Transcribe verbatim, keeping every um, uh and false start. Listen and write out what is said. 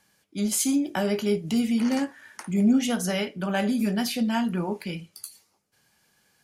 Il signe avec les Devils du New Jersey dans la Ligue nationale de hockey.